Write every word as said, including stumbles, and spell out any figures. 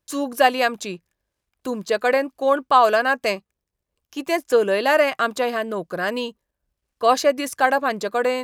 चूक जाली आमची. तुमचेकडेन कोण पावलो ना ते. कितें चलयलां रे आमच्या ह्या नोकरांनी. कशे दीस काडप हांचेकडेन?